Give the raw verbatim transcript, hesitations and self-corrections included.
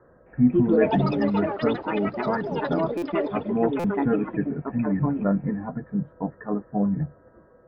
People living in the so-called Bible Belt have more conservative opinions than inhabitants of California.